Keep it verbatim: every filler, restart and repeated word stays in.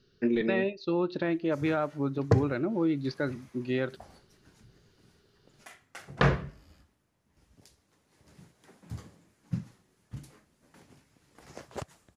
लेने में सोच रहे हैं कि अभी आप वो जो बोल रहे हैं ना वही जिसका गियर